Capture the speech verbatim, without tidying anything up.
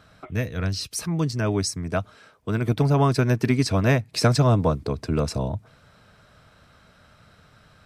네, 열한 시 십삼 분 지나고 있습니다. 오늘은 교통 상황 전해드리기 전에 기상청 한번 또 들러서